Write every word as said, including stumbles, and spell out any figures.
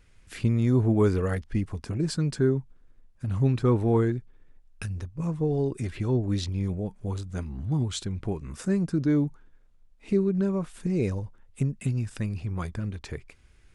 if he knew who were the right people to listen to and whom to avoid, and above all, if he always knew what was the most important thing to do, he would never fail in anything he might undertake.